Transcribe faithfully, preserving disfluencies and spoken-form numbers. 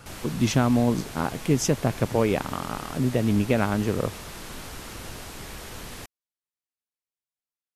diciamo, che si attacca poi all'idea di Michelangelo.